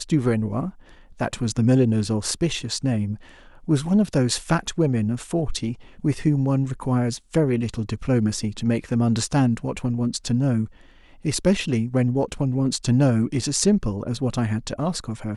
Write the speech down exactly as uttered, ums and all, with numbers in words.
Stuvenois, that was the milliner's auspicious name, was one of those fat women of forty with whom one requires very little diplomacy to make them understand what one wants to know, especially when what one wants to know is as simple as what I had to ask of her.